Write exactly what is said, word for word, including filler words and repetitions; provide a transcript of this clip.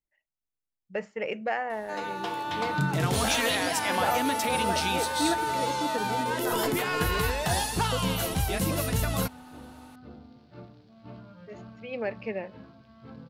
بس لقيت بقى يعني فيها And I want you to ask, am I imitating Jesus? في واحد كده اسمه تربون بيطلع على ستريمر كده